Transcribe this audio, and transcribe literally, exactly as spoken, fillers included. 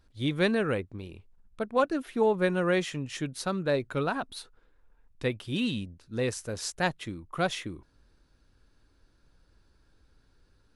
Ye venerate me, but what if your veneration should some day collapse? Take heed lest a statue crush you.